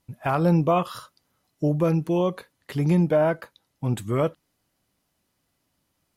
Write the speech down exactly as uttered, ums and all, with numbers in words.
Erlenbach, Obernburg, Klingenberg und Wörth